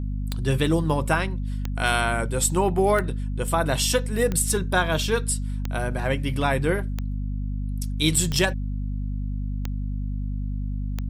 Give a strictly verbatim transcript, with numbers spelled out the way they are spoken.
de vélo de montagne, euh, de snowboard, de faire de la chute libre style parachute euh, ben avec des gliders et du jet.